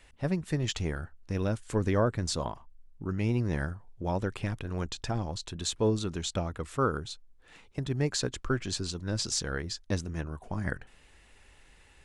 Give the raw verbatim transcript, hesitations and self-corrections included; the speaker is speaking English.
Having finished here, they left for the Arkansas, remaining there while their captain went to Taos to dispose of their stock of furs and to make such purchases of necessaries as the men required.